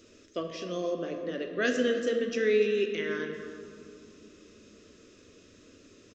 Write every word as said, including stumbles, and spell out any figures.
functional magnetic resonance imagery and